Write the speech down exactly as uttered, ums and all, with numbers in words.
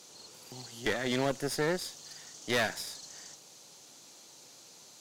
Oh, yeah, you know what this is? Yes.